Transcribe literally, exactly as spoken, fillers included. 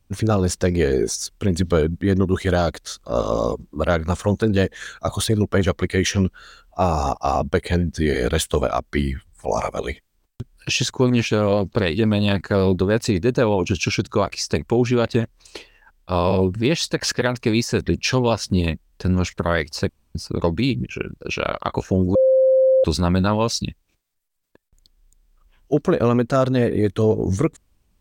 finálny stack je v princípe jednoduchý React, uh, React na frontende ako single page application a, a backend je restové á pé v Laraveli. Ešte skôr, než prejdeme nejak do viacerých detailov, že čo všetko, aký stack používate, uh, vieš tak skrátke vysvetliť, čo vlastne ten váš projekt robí, že, že ako funguje, to znamená vlastne? Úplne elementárne je to work